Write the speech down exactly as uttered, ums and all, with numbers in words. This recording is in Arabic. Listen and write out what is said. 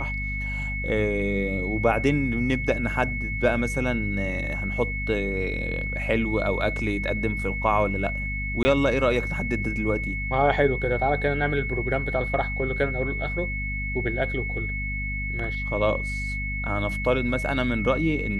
آه، وبعدين نبدأ نحدد بقى مثلا آه، هنحط آه، حلو او اكل يتقدم في القاعة ولا لا. ويلا ايه رأيك نحدد ده دلوقتي؟ ما حلو كده، تعالى كده نعمل البروجرام بتاع الفرح كله كده من اوله لاخره وبالاكل وكله. ماشي. خلاص، هنفترض مثلا انا من رأيي ان